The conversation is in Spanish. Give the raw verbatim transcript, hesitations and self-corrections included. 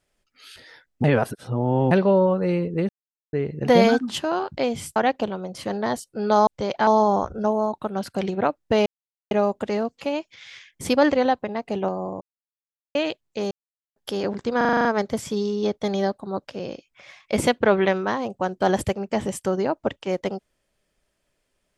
¿Me pasó algo de, de, de- del De tema? hecho, es, ahora que lo mencionas, no, te, no, no conozco el libro, pero creo que sí valdría la pena que lo, que últimamente sí he tenido como que ese problema en cuanto a las técnicas de estudio, porque tengo